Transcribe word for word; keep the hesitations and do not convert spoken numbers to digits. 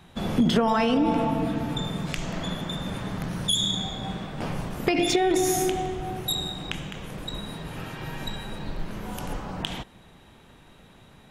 drawing, pictures,